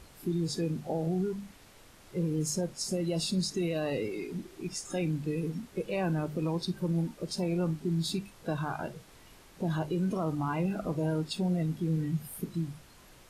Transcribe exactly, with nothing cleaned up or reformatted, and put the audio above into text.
følgesvøm overhovedet. Øh, så, så jeg synes, det er øh, ekstremt øh, beærende at få lov til at komme ind og tale om det musik, der har, der har ændret mig og været toneangivende, fordi